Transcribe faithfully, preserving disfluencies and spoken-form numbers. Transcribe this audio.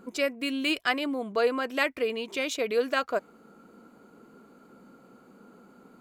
आमचें दिल्ली आनी मुंबय मदल्या ट्रेनीचें शॅड्युल दाखय